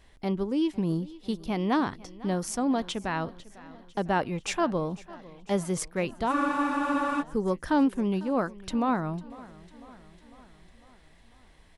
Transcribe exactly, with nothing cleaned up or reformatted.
And believe me, he cannot know so much about, about your trouble as this great doctor who will come from New York tomorrow.